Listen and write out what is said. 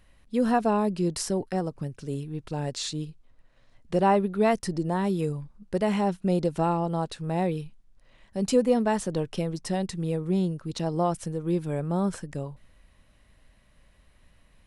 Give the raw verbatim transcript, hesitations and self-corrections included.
"You have argued so eloquently," replied she, "that I regret to deny you, but I have made a vow not to marry until the ambassador can return to me a ring which I lost in the river a month ago."